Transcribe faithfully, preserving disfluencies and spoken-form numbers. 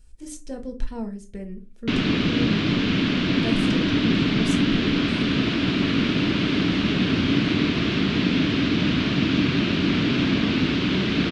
This double power has been, from time immemorial, vested in the House of